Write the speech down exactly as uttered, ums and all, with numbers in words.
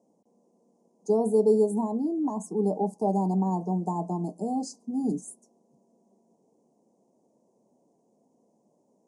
جاذبه زمین مسئول افتادن مردم در دام عشق نیست.